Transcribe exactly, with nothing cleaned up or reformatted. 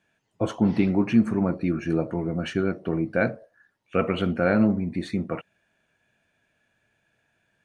Els continguts informatius i la programació d'actualitat representaran un vint-i-cinc per cent.